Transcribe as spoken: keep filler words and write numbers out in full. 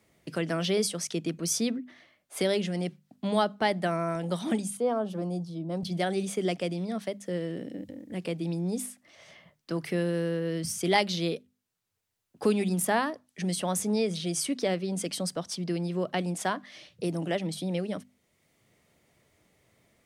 école d'ingé, sur ce qui était possible. C'est vrai que je venais, moi, pas d'un grand lycée, hein, je venais du, même du dernier lycée de l'académie, en fait, euh, l'académie de Nice. Donc, euh, c'est là que j'ai connu l'INSA. Je me suis renseignée, j'ai su qu'il y avait une section sportive de haut niveau à l'INSA. Et donc là, je me suis dit, mais oui, en fait.